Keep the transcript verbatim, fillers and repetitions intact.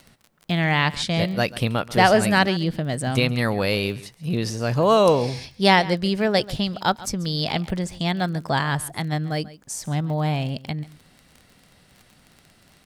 interaction that like came up to that us was and, like, not a euphemism, damn near waved. He was just like, hello. Yeah, the beaver like came up to me and put his hand on the glass and then like swam away. And